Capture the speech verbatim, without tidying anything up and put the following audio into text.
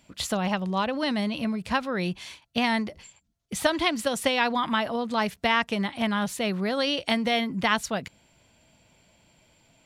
So I have a lot of women in recovery, and sometimes they'll say, I want my old life back, and, and I'll say, really? And then that's what